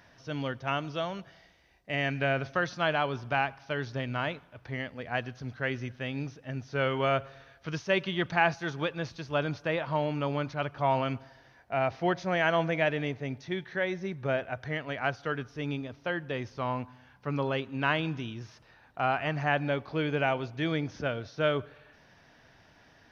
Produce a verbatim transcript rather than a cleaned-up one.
similar time zone. And uh, the first night I was back Thursday night, apparently I did some crazy things. And so uh, for the sake of your pastor's witness, just let him stay at home. No one try to call him. Uh, fortunately, I don't think I did anything too crazy, but apparently I started singing a Third Day song from the late nineties uh, and had no clue that I was doing so. So